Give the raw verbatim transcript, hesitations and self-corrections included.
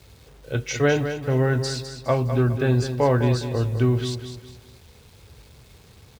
A trend towards outdoor dance parties or doves.